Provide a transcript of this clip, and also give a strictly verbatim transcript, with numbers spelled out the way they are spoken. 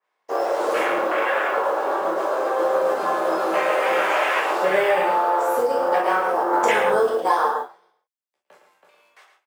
City Adamo, download now.